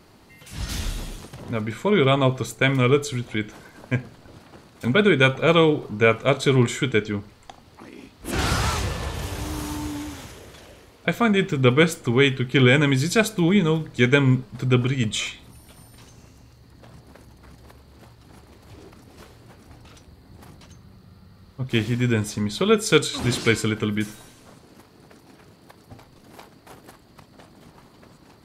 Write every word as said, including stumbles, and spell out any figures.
Now before you run out of stamina, let's retreat. And by the way, that arrow, that archer will shoot at you. I find it the best way to kill enemies is just to, you know, get them to the bridge. Okay, he didn't see me, so let's search this place a little bit.